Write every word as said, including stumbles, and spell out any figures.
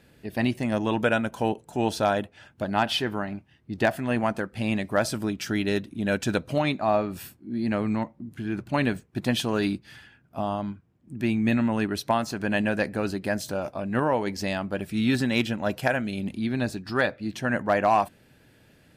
If anything, a little bit on the cool, cool side, but not shivering. You definitely want their pain aggressively treated, you know, to the point of, you know, nor, to the point of potentially um, being minimally responsive. And I know that goes against a, a neuro exam, but if you use an agent like ketamine, even as a drip, you turn it right off.